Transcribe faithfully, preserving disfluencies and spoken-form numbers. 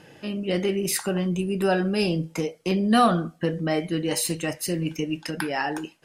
e mi aderiscono individualmente e non per mezzo di associazioni territoriali.